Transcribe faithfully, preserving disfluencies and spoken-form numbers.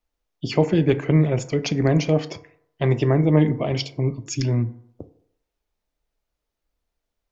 Ich hoffe, wir können als deutsche Gemeinschaft eine gemeinsame Übereinstimmung erzielen.